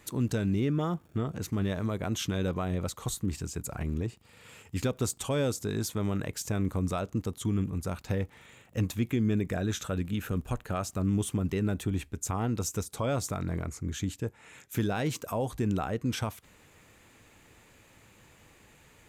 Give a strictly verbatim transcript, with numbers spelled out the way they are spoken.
Als Unternehmer, ne, ist man ja immer ganz schnell dabei, hey, was kostet mich das jetzt eigentlich? Ich glaube, das teuerste ist, wenn man einen externen Consultant dazu nimmt und sagt, hey, entwickel mir eine geile Strategie für einen Podcast, dann muss man den natürlich bezahlen. Das ist das teuerste an der ganzen Geschichte. Vielleicht auch den Leidenschaft